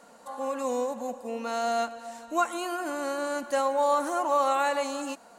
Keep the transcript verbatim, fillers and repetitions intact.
قلوبكما وإن تظاهرا عليه